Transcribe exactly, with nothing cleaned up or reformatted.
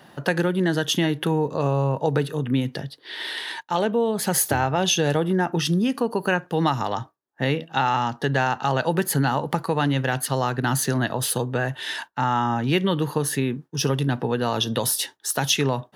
tak rodina začne aj tú e, obeť odmietať. Alebo sa stáva, že rodina už niekoľkokrát pomáhala. Hej, a teda, ale obeť sa opakovane vracala k násilnej osobe a jednoducho si už rodina povedala, že dosť, stačilo.